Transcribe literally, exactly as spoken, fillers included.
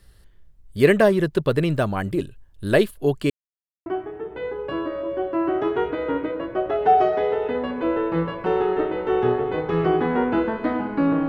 இரண்டாயிரத்து பதினைந்தாம் ஆண்டில், லைஃப் ஓகே